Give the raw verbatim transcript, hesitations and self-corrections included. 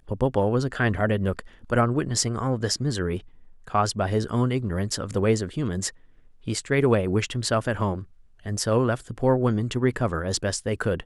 Popopo was a kind-hearted Knook, but on witnessing all of this misery, caused by his own ignorance of the ways of humans, he straightway wished himself at home, and so left the poor women to recover as best they could.